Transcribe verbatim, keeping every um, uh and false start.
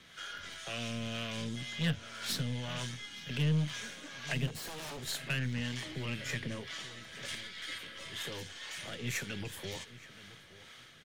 Um, yeah, so, um, again, I got Solo Spider-Man, wanted to check it out. So, uh, issue number four.